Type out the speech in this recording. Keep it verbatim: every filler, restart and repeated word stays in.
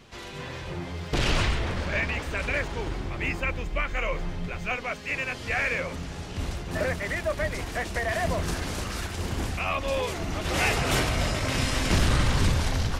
Fénix Atrescu, avisa a tus pájaros. Las larvas tienen antiaéreos. Recibido, Fénix. Esperaremos. ¡Vamos! ¡A